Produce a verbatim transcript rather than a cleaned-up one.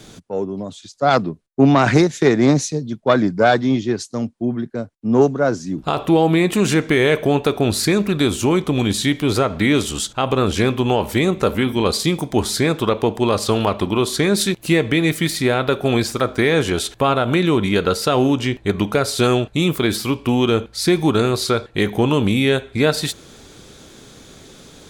do nosso Estado, uma referência de qualidade em gestão pública no Brasil. Atualmente, o G P E conta com cento e dezoito municípios adesos, abrangendo noventa vírgula cinco por cento da população mato-grossense, que é beneficiada com estratégias para a melhoria da saúde, educação, infraestrutura, segurança, economia e assistência.